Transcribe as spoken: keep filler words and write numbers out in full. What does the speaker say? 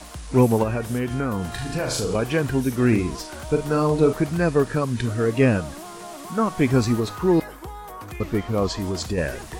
Romola had made known to Tessa by gentle degrees that Naldo could never come to her again, not because he was cruel, but because he was dead.